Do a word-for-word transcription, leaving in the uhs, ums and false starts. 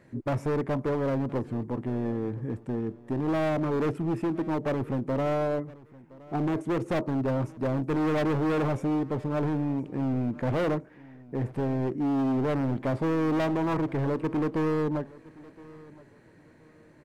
va a ser campeón el año próximo, porque este, tiene la madurez suficiente como para enfrentar a, a Max Verstappen. Ya, ya han tenido varios duelos así personales en, en carrera, este, y bueno, en el caso de Lando Norris, que es el otro piloto de Mac